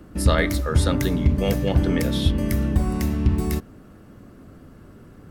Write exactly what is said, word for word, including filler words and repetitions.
Sites are something you won't want to miss.